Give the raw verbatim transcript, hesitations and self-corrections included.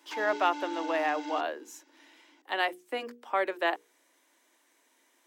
care about them the way I was. And I think part of that